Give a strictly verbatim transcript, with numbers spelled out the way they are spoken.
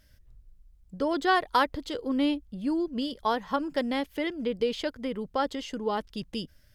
दो ज्हार अट्ठ च उ'नें यू, मी और हम कन्नै फिल्म निर्देशक दे रूपा च शुरुआत कीती।